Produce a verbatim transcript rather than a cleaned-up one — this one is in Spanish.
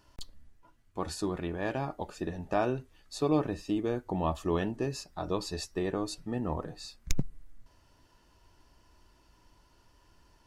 Por su ribera occidental sólo recibe como afluentes a dos esteros menores.